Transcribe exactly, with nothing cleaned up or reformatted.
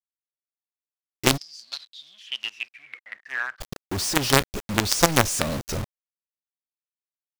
Élise Marquis fait des études en théâtre au cégep de Saint-Hyacinthe.